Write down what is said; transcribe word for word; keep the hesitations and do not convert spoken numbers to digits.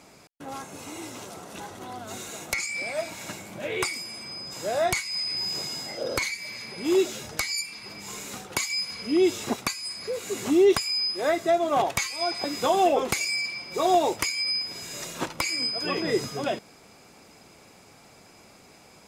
Dobry! Dobry!